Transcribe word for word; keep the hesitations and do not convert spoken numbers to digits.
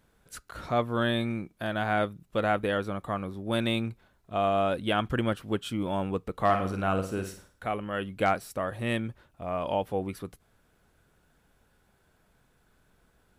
It's covering, and I have, but I have the Arizona Cardinals winning. Uh, yeah, I'm pretty much with you on with the Cardinals analysis. Kyler Murray, you got to start him uh, all four weeks with the